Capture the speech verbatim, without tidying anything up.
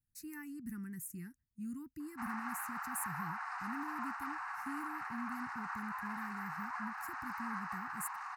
एशियाई भ्रमणस्य यूरोपीयभ्रमणस्य च सह अनुमोदितं हीरो इण्डियन् ओपन् क्रीडायाः मुख्यप्रतियोगिता अस्ति।